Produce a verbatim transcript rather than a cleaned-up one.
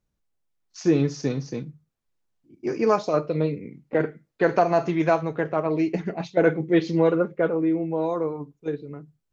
Sim, sim, sim. E, e lá está, também quero, quero estar na atividade, não quero estar ali à espera que o peixe morda, ficar ali uma hora ou o que seja, não é?